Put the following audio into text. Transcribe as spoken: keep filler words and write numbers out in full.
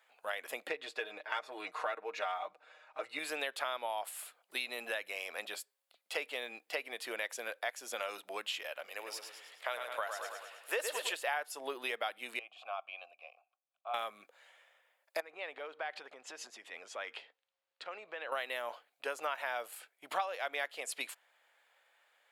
right? I think Pitt just did an absolutely incredible job of using their time off leading into that game and just taking taking it to an X and, X's and O's woodshed. I mean, it was, it was kind of impressive. impressive. This, this was just absolutely about U V A just not being in the game. Um, and again, it goes back to the consistency thing. It's like Tony Bennett right now does not have – he probably – I mean, I can't speak –